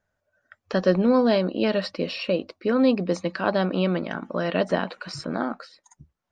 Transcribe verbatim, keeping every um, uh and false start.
Tātad nolēmi ierasties šeit, pilnīgi bez nekādām iemaņām, lai redzētu, kas sanāks?